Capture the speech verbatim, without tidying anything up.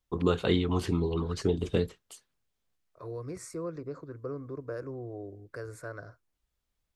والله في أي موسم من المواسم اللي فاتت. هو ميسي هو اللي بياخد البالون دور بقاله كذا سنة.